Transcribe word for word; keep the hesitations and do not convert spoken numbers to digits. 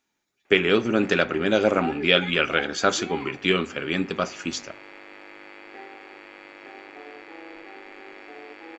Peleó durante la Primera Guerra Mundial y al regresar se convirtió en ferviente pacifista.